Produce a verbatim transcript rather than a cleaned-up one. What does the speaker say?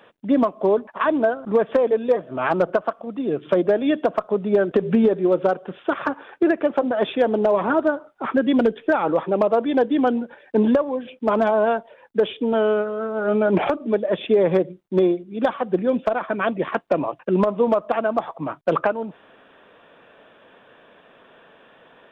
ديما نقول عندنا الوسائل اللازمه، عندنا التفقديه الصيدليه، التفقديه الطبيه بوزاره الصحه. اذا كان فما اشياء من النوع هذا احنا ديما نتفاعل، واحنا ماذا بينا ديما نلوج معناها باش نحد من الاشياء هذه. الى حد اليوم صراحه ما عندي حتى معه. المنظومه بتاعنا محكمه، القانون